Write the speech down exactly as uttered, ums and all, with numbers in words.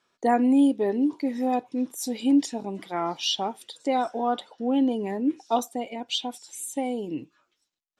Daneben gehörten zur Hinteren Grafschaft der Ort Huiningen aus der Erbschaft Sayn.